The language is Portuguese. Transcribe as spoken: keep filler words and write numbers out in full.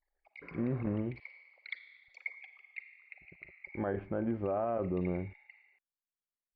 Uhum. Marginalizado, né?